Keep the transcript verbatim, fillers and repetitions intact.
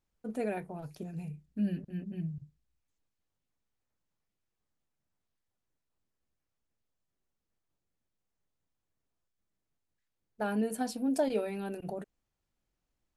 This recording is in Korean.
선택을 할 것 같기는 해. 음, 음, 음. 나는 사실 혼자 여행하는 거를